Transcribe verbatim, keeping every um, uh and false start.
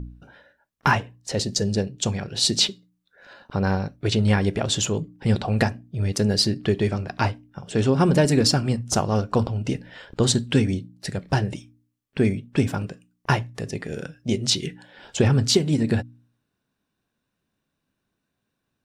爱才是真正重要的事情。好，那维吉尼亚也表示说很有同感，因为真的是对对方的爱。好，所以说他们在这个上面找到的共同点都是对于这个伴侣对于对方的爱的这个连结，所以他们建立这个